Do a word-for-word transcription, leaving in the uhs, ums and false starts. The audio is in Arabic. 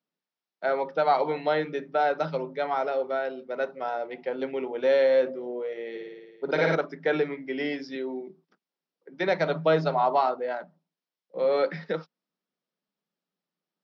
آه، مجتمع اوبن مايندد بقى، دخلوا الجامعة لقوا بقى البنات ما بيكلموا الولاد و... والدكاترة بتتكلم انجليزي، والدنيا كانت بايظة مع بعض يعني و...